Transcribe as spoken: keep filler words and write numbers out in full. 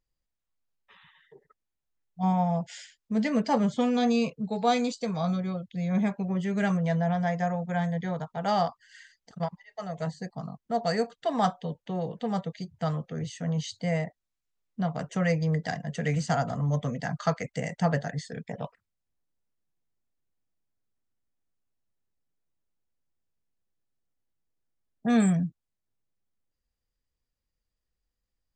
ああ、まあ、でも多分そんなにごばいにしてもあの量でよんひゃくごじゅうグラムにはならないだろうぐらいの量だから、多分アメリカの方が安いかな。なんかよくトマトと、トマト切ったのと一緒にして、なんかチョレギみたいな、チョレギサラダの素みたいなのかけて食べたりするけど。うん。